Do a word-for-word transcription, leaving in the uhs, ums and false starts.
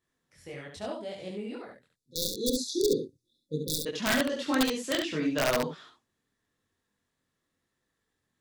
Saratoga in New York. That is true. At the turn of the twentieth century, though,